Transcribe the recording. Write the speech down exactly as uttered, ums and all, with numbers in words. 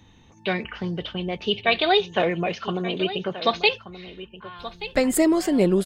don't cling between their teeth regularly, so most commonly we think of flossing. Pensemos en el uso